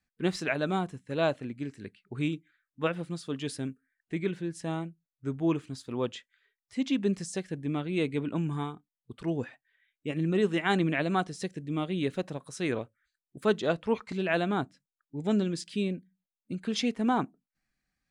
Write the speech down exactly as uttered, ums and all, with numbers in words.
بنفس العلامات الثلاث اللي قلت لك، وهي ضعف في نصف الجسم، ثقل في اللسان، ذبول في نصف الوجه. تجي بنت السكتة الدماغية قبل أمها وتروح. يعني المريض يعاني من علامات السكتة الدماغية فترة قصيرة وفجأة تروح كل العلامات، ويظن المسكين إن كل شيء تمام.